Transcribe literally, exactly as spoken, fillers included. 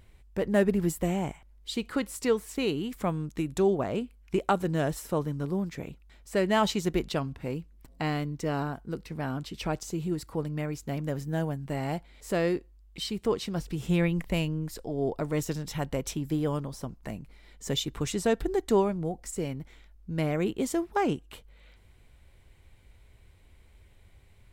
but nobody was there. She could still see from the doorway the other nurse folding the laundry. So now she's a bit jumpy and uh, looked around. She tried to see who was calling Mary's name. There was no one there. So she thought she must be hearing things, or a resident had their T V on or something. So she pushes open the door and walks in. Mary is awake.